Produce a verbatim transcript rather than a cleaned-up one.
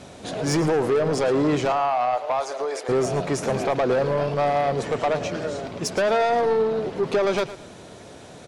Desenvolvemos aí já há quase dois meses no que estamos trabalhando na, nos preparativos. Espera o, o que ela já